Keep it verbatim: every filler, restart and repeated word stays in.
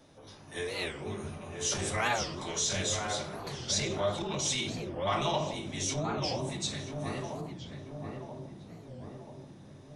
Sufragio, sesso, sì, qualcuno sì, ma non in misura sufficiente.